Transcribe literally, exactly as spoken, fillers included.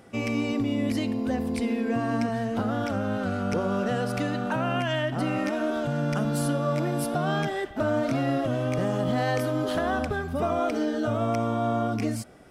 Music left to right. Uh, what else could I do? Uh, I'm so inspired by you. That hasn't happened for the longest